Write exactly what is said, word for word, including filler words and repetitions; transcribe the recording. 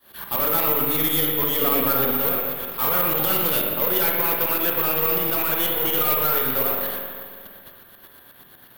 அவர் தான் ஒரு நீரியல் பொறியியலாளராக இருந்தவர். அவர் முதல் முதல் அவர் யாழ்ப்பாணத்து மண்ணிலே பிறந்தவர், இந்த மண்ணிலே பொறியியலாளராக இருந்தவர்.